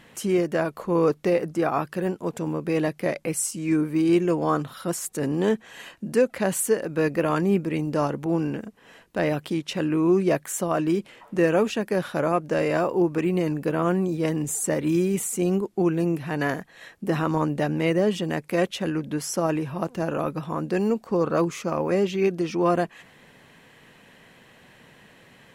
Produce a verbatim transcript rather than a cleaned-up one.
تيدا كو تأدياكرن أوتوموبيلك اس يو في لوان خستن دو کس بگرانی بریندار بون. بیاکی چلو یک سالی در روشک خراب دایا او برین گران ین سری سینگ اولنگ هنه. ده همان دمه ده جنکه چلو دو سالی هات راگهاندن که روشاوه جیر دجوار